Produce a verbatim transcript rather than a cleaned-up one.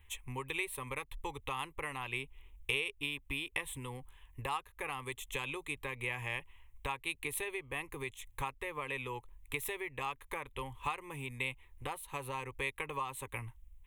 ਮੁੱਢਲੀ ਸਮਰੱਥ ਭੁਗਤਾਨ ਪ੍ਰਣਾਲੀ ਏ ਈ ਪੀ ਐੱਸ ਨੂੰ ਡਾਕਘਰਾਂ ਵਿੱਚ ਚਾਲੂ ਕੀਤਾ ਗਿਆ ਹੈ ਤਾਂ ਕਿ ਕਿਸੇ ਵੀ ਬੈਂਕ ਵਿੱਚ ਖਾਤੇ ਵਾਲੇ ਲੋਕ ਕਿਸੇ ਵੀ ਡਾਕਘਰ ਤੋਂ ਹਰ ਮਹੀਨੇ ਦਸ ਹਜ਼ਾਰ ਰੁਪਏ ਕਢਵਾ ਸਕਣ।